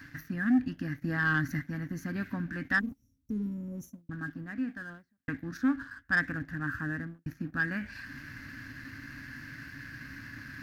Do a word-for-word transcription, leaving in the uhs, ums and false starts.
y que hacía, se hacía necesario completar la maquinaria y todos esos recursos para que los trabajadores municipales